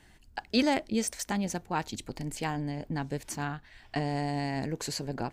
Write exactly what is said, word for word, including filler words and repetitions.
Ile jest w stanie zapłacić potencjalny nabywca e, luksusowego